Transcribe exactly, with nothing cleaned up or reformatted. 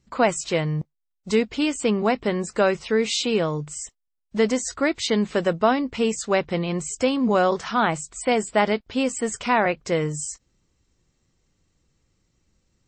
Question: do piercing weapons go through shields? The description for the bone piece weapon in SteamWorld Heist says that it pierces characters.